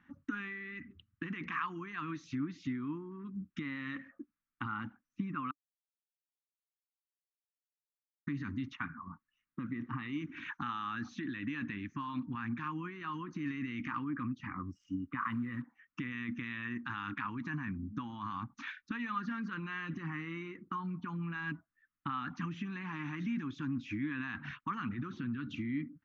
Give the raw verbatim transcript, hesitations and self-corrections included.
對你哋教會有少少嘅啊知道啦，非常之長啊！特別喺啊雪梨呢個地方，華人教會有好似你哋教會咁長時間嘅嘅嘅啊教會真係唔多嚇，所以我相信咧，即係喺當中咧啊，就算你係喺呢度信主嘅咧，可能你都信咗主